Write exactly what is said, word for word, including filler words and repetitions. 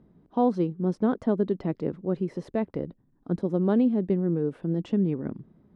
Halsey must not tell the detective what he suspected until the money had been removed from the chimney room.